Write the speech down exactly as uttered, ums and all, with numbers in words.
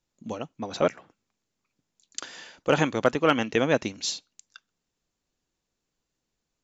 Bueno, vamos a verlo. Por ejemplo, particularmente me voy a Teams.